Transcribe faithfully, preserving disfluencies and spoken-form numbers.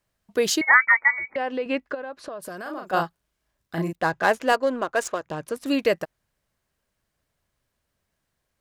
मोपेशींत लेगीत करप सोंसना म्हाका आनी ताकाच लागून म्हाका स्वताचोच वीट येता.